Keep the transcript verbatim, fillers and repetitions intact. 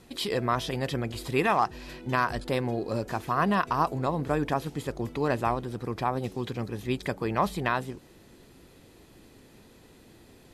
Maša inače magistrirala na temu kafana, a u novom broju časopisa Kultura Zavoda za proučavanje kulturnog razvitka koji nosi naziv